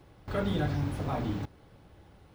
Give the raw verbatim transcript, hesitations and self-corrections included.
ก็ดีนะครับสบายดี